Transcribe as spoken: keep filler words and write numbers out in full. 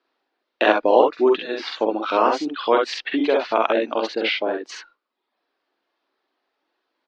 Erbaut wurde es vom Rasenkreuz-Pilgerverein aus der Schweiz.